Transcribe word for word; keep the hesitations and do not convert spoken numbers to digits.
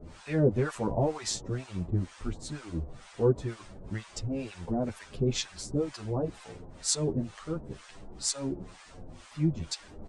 They are therefore always straining to pursue or to retain gratification so delightful, so imperfect, so fugitive.